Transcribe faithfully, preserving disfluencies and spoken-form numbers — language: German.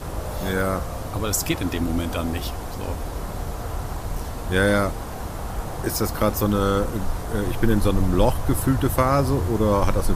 Ja. Aber das geht in dem Moment dann nicht. So. Ja, ja. Ist das gerade so eine, ich bin in so einem Loch gefühlte Phase oder hat das eine